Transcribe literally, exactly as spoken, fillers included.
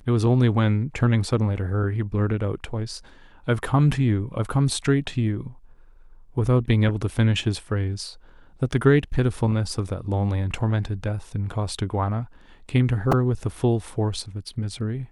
It was only when, turning suddenly to her, he blurted out twice, "I've come to you, I've come straight to you," without being able to finish his phrase, that the great pitifulness of that lonely and tormented death in Costaguana came to her with the full force of its misery.